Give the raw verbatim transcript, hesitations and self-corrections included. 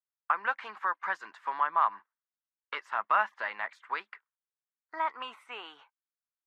I'm looking for a present for my mum. It's her birthday next week. Let me see.